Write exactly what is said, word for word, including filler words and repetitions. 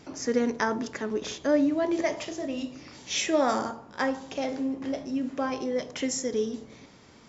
so then I'll become rich. Oh, you want electricity? Sure, I can let you buy electricity.